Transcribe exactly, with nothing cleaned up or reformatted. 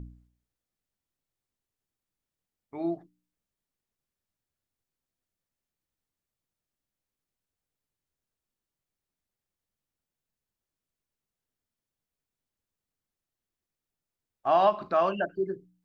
Uh, اه كنت هقول لك كده.